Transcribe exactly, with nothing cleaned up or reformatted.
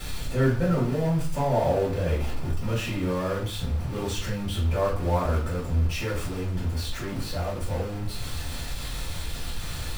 There had been a warm thaw all day, with mushy yards and little streams of dark water gurgling cheerfully into the streets out of holes.